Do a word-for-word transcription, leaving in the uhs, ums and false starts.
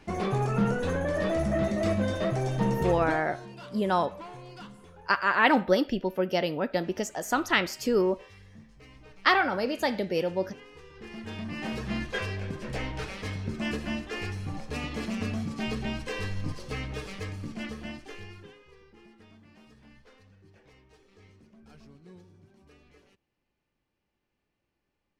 for, you know, I, I don't blame people for getting work done, because sometimes too, I don't know, maybe it's like debatable.